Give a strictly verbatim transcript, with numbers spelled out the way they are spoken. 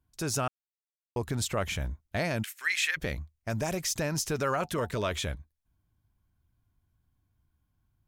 design, construction, and free shipping. And that extends to their outdoor collection.